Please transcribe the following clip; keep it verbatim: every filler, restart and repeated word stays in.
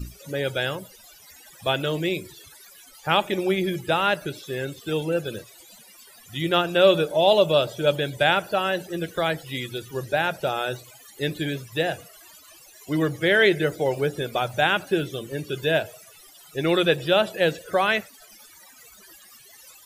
may abound? By no means. How can we who died to sin still live in it? Do you not know that all of us who have been baptized into Christ Jesus were baptized into His death? We were buried, therefore, with Him by baptism into death, in order that just as Christ